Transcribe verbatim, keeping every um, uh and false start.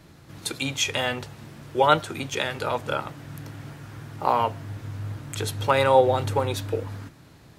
to each end, one to each end of the uh, just plain old one twenty spool.